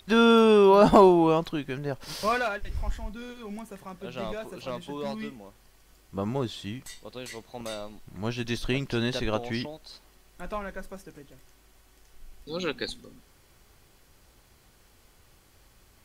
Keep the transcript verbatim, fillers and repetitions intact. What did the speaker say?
deux. Oh, un truc, à me dire. Voilà, elle tranche en deux, au moins ça fera un peu ah, de dégâts. J'ai un, un power deux moi. Bah moi aussi. Bon, attendez, je reprends ma... Moi j'ai des strings, tenez, c'est gratuit. Attends, on la casse pas s'il te plaît. Non, je la casse pas.